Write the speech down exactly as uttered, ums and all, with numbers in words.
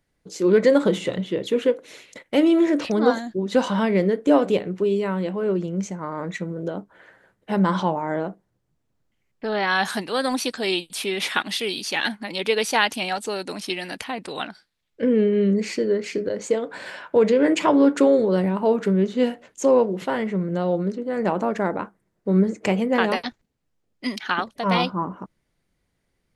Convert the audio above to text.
我觉得真的很玄学，就是，哎，明明是同一个是吗？湖，就好像人的调点不一样，也会有影响啊什么的，还蛮好玩儿的。对啊，很多东西可以去尝试一下，感觉这个夏天要做的东西真的太多了。嗯嗯，是的，是的，行，我这边差不多中午了，然后我准备去做个午饭什么的，我们就先聊到这儿吧，我们改天再聊。好的，嗯，好，拜拜。好好好。